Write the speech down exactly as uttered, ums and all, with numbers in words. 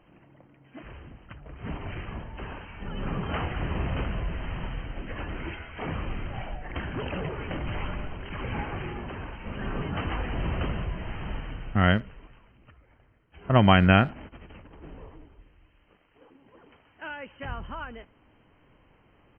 Alright. I don't mind that. I shall harness.